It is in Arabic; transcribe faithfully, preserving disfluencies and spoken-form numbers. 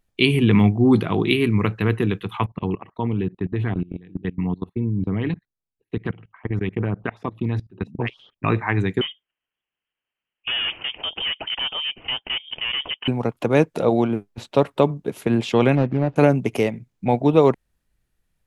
إيه اللي موجود أو إيه المرتبات اللي بتتحط أو الأرقام اللي بتدفع لل للموظفين زمايلك؟ تفتكر حاجة زي كده بتحصل، في ناس بتستحق بُص رأيك في حاجة زي كده؟ المرتبات او الستارت اب في الشغلانه دي مثلا بكام موجوده